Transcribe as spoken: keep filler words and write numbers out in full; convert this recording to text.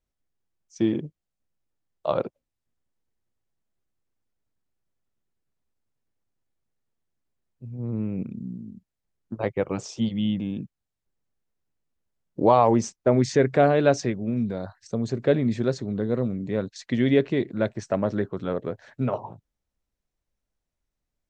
Sí, a ver. mm, la guerra civil. Wow, está muy cerca de la segunda. Está muy cerca del inicio de la Segunda Guerra Mundial. Así que yo diría que la que está más lejos, la verdad. No.